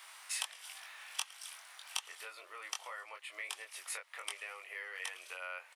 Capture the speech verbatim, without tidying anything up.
It doesn't really require much maintenance except coming down here and uh,